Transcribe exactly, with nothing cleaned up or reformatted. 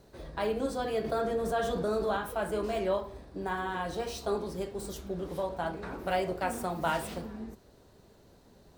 aí nos orientando e nos ajudando a fazer o melhor na gestão dos recursos públicos voltados para a educação básica.